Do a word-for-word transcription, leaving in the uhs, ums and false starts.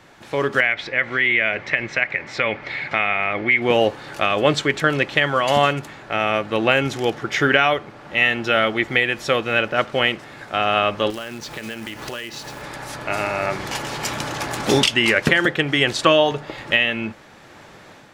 photographs every uh, ten seconds. So uh, we will, uh, once we turn the camera on, uh, the lens will protrude out, and uh, we've made it so that at that point uh, the lens can then be placed, um, the uh, camera can be installed, and